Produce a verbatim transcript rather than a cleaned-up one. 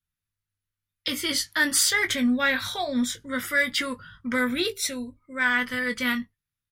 It is uncertain why Holmes referred to Baritsu rather than